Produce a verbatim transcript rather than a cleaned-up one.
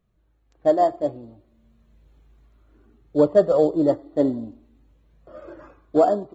فلا تهنوا وتدعوا إلى السلم وأنتم